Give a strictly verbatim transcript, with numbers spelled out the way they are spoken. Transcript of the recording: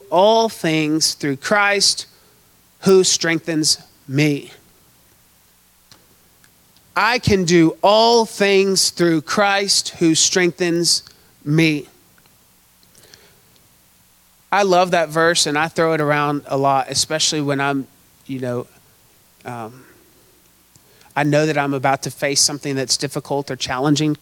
all things through Christ who strengthens me. I can do all things through Christ who strengthens me. I love that verse, and I throw it around a lot, especially when I'm, you know, um, I know that I'm about to face something that's difficult or challenging